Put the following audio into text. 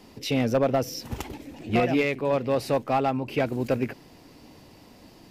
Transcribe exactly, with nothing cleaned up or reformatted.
अच्छे हैं, जबरदस्त। ये जी एक और दोस्तों काला मुखिया कबूतर दिखा